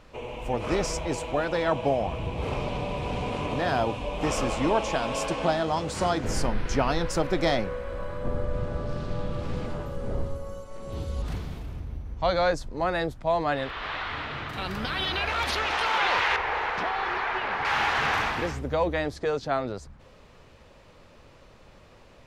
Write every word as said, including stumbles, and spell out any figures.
For this is where they are born. Now, this is your chance to play alongside some giants of the game. Hi guys, my name's Paul Mannion. And Mannion and after a goal! Paul Mannion! This is the Go Game Skills Challenges.